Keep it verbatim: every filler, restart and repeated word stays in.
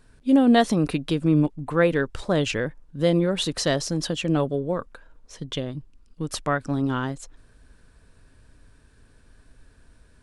You know, nothing could give me greater pleasure than your success in such a noble work, said Jane, with sparkling eyes.